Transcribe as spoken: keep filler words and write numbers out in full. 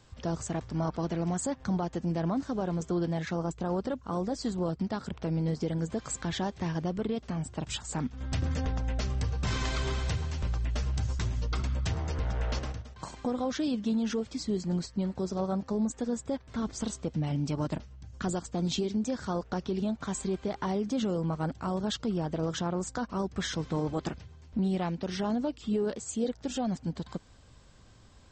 Тағы сараптамалық бағдарламасы қымбатты тыңдарман, хабарымызды одан әрі жалғастыра отырып, алда сөз болатын тақырыптармен өздеріңізді қысқаша тағы да бір рет таныстырып шықсам. Қорғаушы Евгений Жовтис өзінің үстінен қозғалған қылмыстық істі тапсырыс деп мәлімдеп отыр. Қазақстан жерінде халыққа келген қасіреті әлі де жойылмаған алғашқы ядролық жарылысқа алпыс жыл толып отыр. Мейрам Тұржанова күйеуі Серік Тұржановтың тұтқын